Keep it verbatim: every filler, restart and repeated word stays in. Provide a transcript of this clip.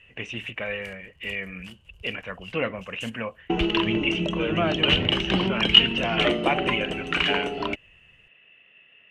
específica de, eh, en nuestra cultura, como por ejemplo el veinticinco de mayo, que es una fecha patria de nuestra